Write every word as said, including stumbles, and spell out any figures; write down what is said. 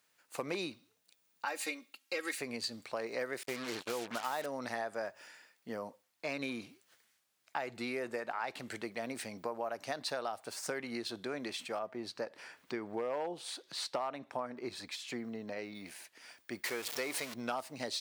For me, I think everything is in play. Everything is open. I don't have a, you know, any idea that I can predict anything. But what I can tell after thirty years of doing this job is that the world's starting point is extremely naive, because they think nothing has